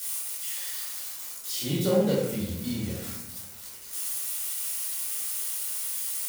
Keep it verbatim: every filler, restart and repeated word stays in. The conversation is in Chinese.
其中的比例啊，